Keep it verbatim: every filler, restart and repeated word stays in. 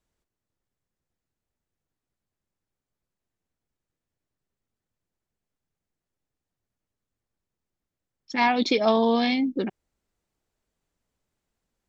Sao đâu chị ơi? Tụi nó